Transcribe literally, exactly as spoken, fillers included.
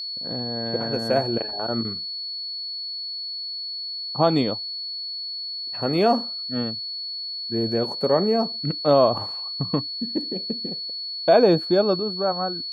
في واحدة آه... سهلة يا عم. هانيا. هانيا. مم. دي دي أخت رانيا. اه. ألف، يلا دوس بقى يا معلم.